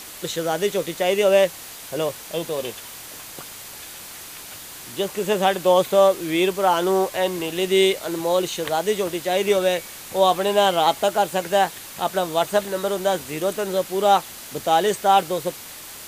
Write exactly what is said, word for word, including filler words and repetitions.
शहजादी झोटी चाहिए होवे हेलो अभी तो जिस किसी साढ़े दोस्त वीर भरा नूं नीली दी अनमोल शहजादी झोटी चाहिए होवे वो अपने नाल राबता कर सकता है। अपना व्हाट्सएप नंबर होंदा जीरो तीन सौ पूरा बतालीस सताहठ दो सौ